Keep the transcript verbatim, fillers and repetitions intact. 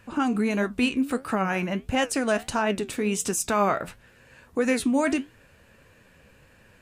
hungry and are beaten for crying, and pets are left tied to trees to starve. Where there's more to